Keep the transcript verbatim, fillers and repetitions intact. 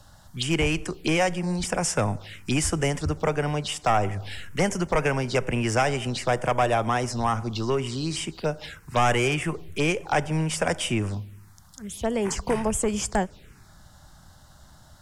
Direito e Administração. Isso dentro do programa de estágio. Dentro do programa de aprendizagem, a gente vai trabalhar mais no arco de logística, varejo e administrativo. Excelente. Como você está...